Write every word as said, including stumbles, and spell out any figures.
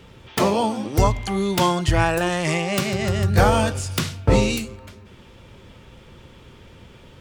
Oh, walk through on dry land. God's